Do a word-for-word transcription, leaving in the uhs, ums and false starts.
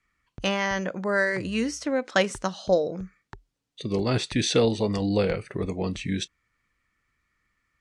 and were used to replace the hole. So the last two cells on the left were the ones used.